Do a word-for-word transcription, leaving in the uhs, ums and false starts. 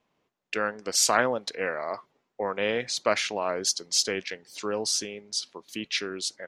During the silent era, Ornais specialized in staging thrill scenes for features and